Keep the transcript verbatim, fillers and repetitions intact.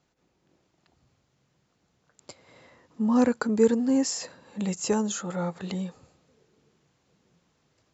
марк бернес летят журавли